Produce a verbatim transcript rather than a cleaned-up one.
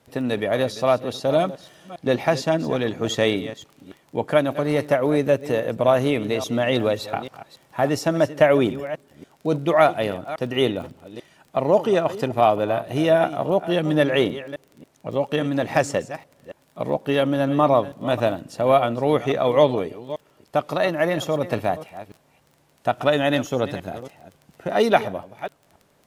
النبي عليه الصلاة والسلام للحسن وللحسين، وكان يقول هي تعويذة إبراهيم لإسماعيل وإسحاق، هذه سمى التعويذ، والدعاء أيضا تدعي لهم. الرقية أختي الفاضلة هي الرقية من العين، الرقية من الحسد، الرقية من المرض مثلا سواء روحي أو عضوي، تقرأين عليهم سورة الفاتحة، تقرأين عليهم سورة الفاتحة في أي لحظة،